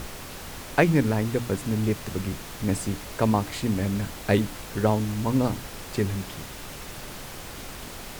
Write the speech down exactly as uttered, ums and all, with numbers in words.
ꯑꯩꯅ ꯂꯥꯏꯟꯗ ꯐꯖꯅ ꯂꯦꯞꯇꯕꯒꯤ ꯉꯁꯤ ꯀꯃꯥꯛꯁꯤ ꯃꯦꯝꯅ ꯑꯩ ꯔꯥꯎꯟꯗ ꯃꯉꯥ ꯆꯦꯜꯍꯟꯈꯤ꯫